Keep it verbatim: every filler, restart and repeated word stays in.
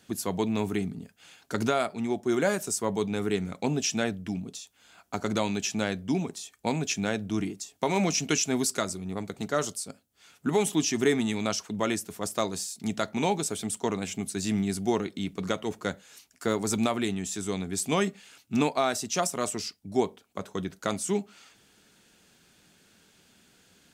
быть свободного времени. Когда у него появляется свободное время, он начинает думать. А когда он начинает думать, он начинает дуреть. По-моему, очень точное высказывание, вам так не кажется? В любом случае, времени у наших футболистов осталось не так много. Совсем скоро начнутся зимние сборы и подготовка к возобновлению сезона весной. Ну а сейчас, раз уж год подходит к концу,